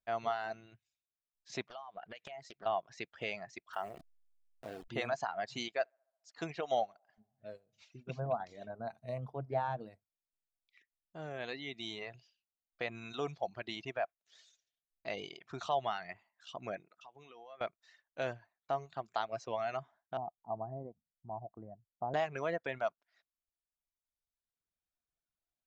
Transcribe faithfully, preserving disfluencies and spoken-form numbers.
ประมาณสิบรอบอะได้แก้สิบรอบสิบเพลงอะสิบครั้งเออเพลงละสามนาทีก็ครึ่งชั่วโมงอะเออพี่ก็ไม่ไหวอันนั้นน่ะแม่งโคตรยากเลยเออแล้วอยู่ดีเป็นรุ่นผมพอดีที่แบบไอ้เพิ่งเข้ามาไงเขาเหมือนเขาเพิ่งรู้ว่าแบบเออต้องทำตามกระทรวงแล้วเนาะก็เอามาให้เด็กม.หกเรียนตอนแรกนึกว่าจะเป็นแบบ